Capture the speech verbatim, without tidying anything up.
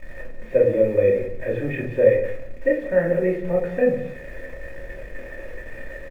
said the young lady, as who should say, "This man at least talks sense."